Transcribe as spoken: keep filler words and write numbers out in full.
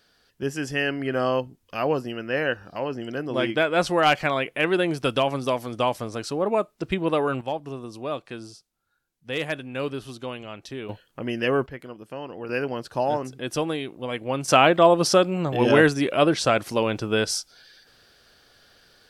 This is him, you know, I wasn't even there. I wasn't even in the like league. Like, that, that's where I kind of like, everything's the Dolphins, Dolphins, Dolphins. Like, so what about the people that were involved with it as well? Because they had to know this was going on, too. I mean, they were picking up the phone. Or were they the ones calling? It's, it's only, like, one side all of a sudden? Yeah. Well, where's the other side flow into this?